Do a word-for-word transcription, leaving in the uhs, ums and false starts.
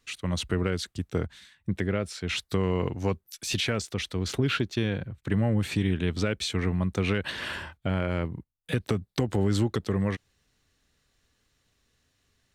что у нас появляются какие-то интеграции, что вот сейчас то, что вы слышите в прямом эфире или в записи уже в монтаже, это топовый звук, который может